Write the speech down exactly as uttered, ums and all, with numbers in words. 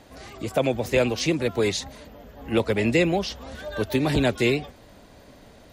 y estamos posteando siempre pues lo que vendemos, pues tú imagínate